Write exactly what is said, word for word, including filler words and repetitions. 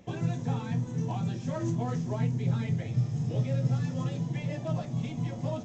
One at a time on the short course right behind me. We'll get a time on each vehicle and keep you posted.